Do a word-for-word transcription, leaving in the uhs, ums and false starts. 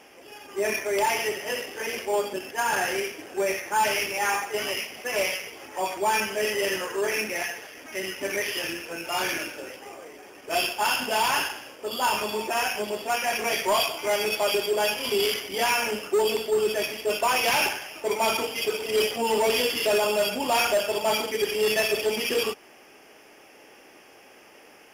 You've created history for today. We're paying out in excess of one million ringgit in commissions and bonuses. Dan Anda telah memusnahkan rekod kerana pada bulan ini yang bonus-bonus yang kita bayar, termasuk kita punya full royalty dalam enam bulan dan termasuk kita punya net commission